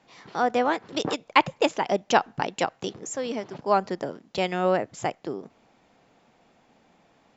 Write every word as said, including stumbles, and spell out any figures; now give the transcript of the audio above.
oh that one wait it I think there's like a job by job thing so you have to go on to the general website to